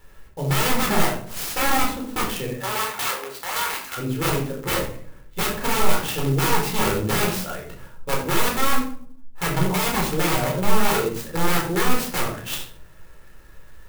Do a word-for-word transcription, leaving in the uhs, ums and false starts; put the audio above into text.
On the other hand, science and fiction is ready to break. Your co-action was here on their side, but Wilbur had an honest layer on words and like words tarnished.